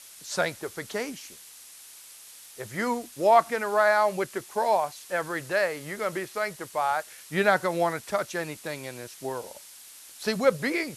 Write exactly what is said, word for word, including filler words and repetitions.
sanctification. If you walking around with the cross every day, you're going to be sanctified. You're not going to want to touch anything in this world. See, we're being